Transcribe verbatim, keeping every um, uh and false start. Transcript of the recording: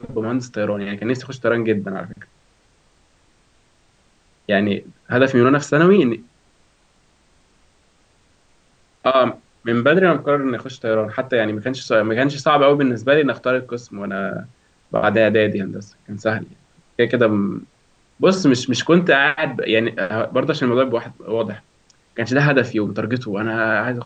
ابقى مهندس طيران، يعني كان نفسي اخش طيران جدا على فكره. يعني هدفي من وانا في ثانوي ان اه من بدري انا مقرر اني اخش طيران. حتى يعني ما كانش صعب ما كانش صعب قوي بالنسبه لي ان اختار القسم وانا بعد اعدادي هندسه، كان سهل يعني. كده كده م- بص، مش مش كنت قاعد ب- يعني آه، برضه عشان الموضوع يبقى واحد واضح، ما كانش ده هدفي ومتارجته وانا عايز